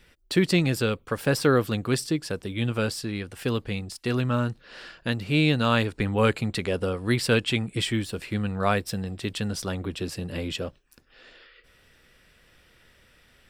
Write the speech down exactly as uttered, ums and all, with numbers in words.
Tuting is a professor of linguistics at the University of the Philippines, Diliman, and he and I have been working together researching issues of human rights and indigenous languages in Asia.